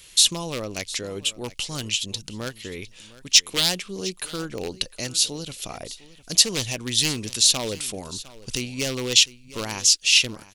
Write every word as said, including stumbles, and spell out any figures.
Smaller electrodes were plunged into the mercury, which gradually curdled and solidified until it had resumed the solid form with a yellowish brass shimmer.